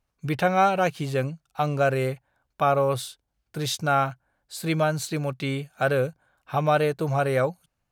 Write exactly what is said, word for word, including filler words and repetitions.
बिथाङा राखीजों अंगारे, पारस, तृष्णा, श्रीमान श्रीमती आरो हमारे तुम्हारेआव।